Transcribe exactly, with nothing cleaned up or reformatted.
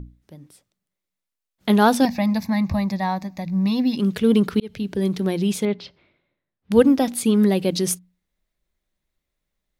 happens. And also a friend of mine pointed out that, that maybe including queer people into my research, wouldn't that seem like a just